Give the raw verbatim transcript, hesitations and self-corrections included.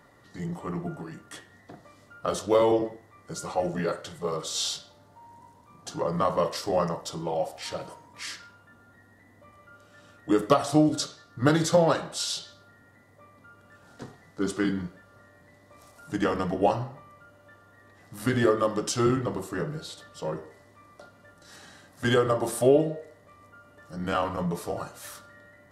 the Incredible Greek, as well as the whole Reactiverse to another Try Not to Laugh challenge. We have battled many times. There's been video number one, video number two, number three I missed, sorry. Video number four, and now number five.